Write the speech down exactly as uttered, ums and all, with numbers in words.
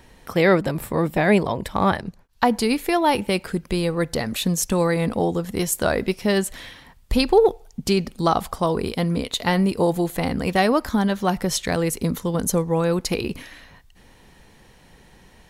clear of them for a very long time. I do feel like there could be a redemption story in all of this though, because people did love Chloe and Mitch and the Orville family. They were kind of like Australia's influencer royalty.